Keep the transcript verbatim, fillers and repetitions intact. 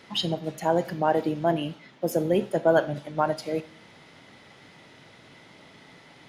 The adoption of metallic commodity money was a late development in monetary theory.